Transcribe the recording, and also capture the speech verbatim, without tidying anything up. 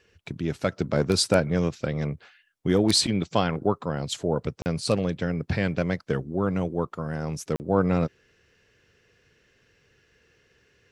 could be affected by this, that, and the other thing. And we always seem to find workarounds for it. But then suddenly during the pandemic, there were no workarounds. There were none of